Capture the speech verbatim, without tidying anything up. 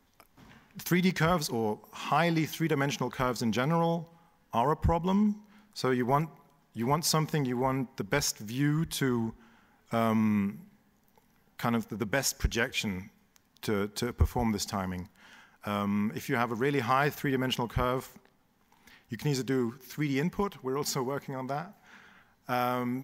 three D curves or highly three-dimensional curves in general are a problem. So you want you want something, you want the best view to um, kind of the, the best projection to, to perform this timing. Um, if you have a really high three-dimensional curve, you can either do three D input. We're also working on that. Um,